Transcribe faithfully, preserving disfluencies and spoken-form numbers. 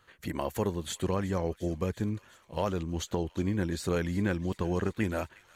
فيما فرضت استراليا عقوبات على المستوطنين الإسرائيليين المتورطين